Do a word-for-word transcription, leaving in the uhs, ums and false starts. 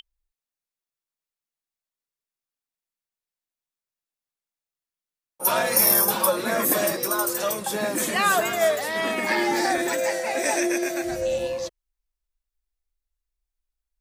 Right hand with my left hand, glass no jam.